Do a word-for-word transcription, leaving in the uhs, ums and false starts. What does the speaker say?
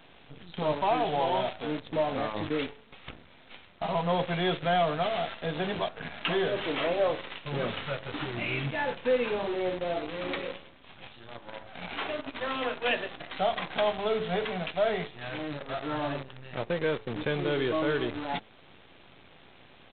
So firewall out there. Small enough to be. I don't know if it is now or not. Is anybody here? Hell. Hey, you got a fitting on the end of it. Something wrong with it. Something come loose and hit me in the face. Yeah, I think that's some ten W thirty.